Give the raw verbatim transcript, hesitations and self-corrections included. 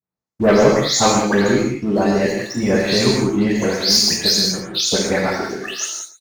Llavors va morir la llet i deixeu bullir tres-cents minuts perquè va fer gust.